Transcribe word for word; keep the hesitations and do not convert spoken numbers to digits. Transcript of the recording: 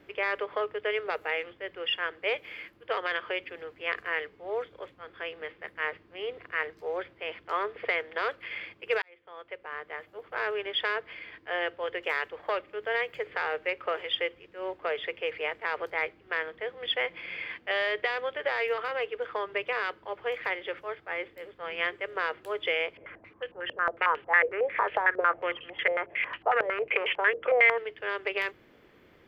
گرد و خاک بذاریم و برای روز دوشنبه تو دامنه‌های جنوبی البرز، استان‌هایی مثل قزوین، البرز، تهران، سمنان دیگه برای ساعات بعد از ظهر و اوایل شب باد و گرد و خاک رو دارن که سبب کاهش دید و کاهش کیفیت هوا در این مناطق میشه. در مورد دریا هم اگه بخوام بگم آب‌های خلیج فارس برای سه روز آینده مواجه، دوشنبه هم دریای خزر مواج میشه و برای تهران که میتونم بگم